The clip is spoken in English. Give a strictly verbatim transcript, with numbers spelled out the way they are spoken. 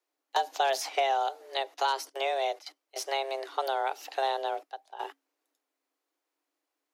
Butler's Hill, near Place Newitt, is named in honour of Eleanor Butler.